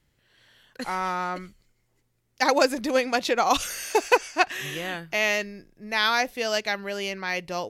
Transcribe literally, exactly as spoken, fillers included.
Um, I wasn't doing much at all. Yeah. And now I feel like I'm really in my adult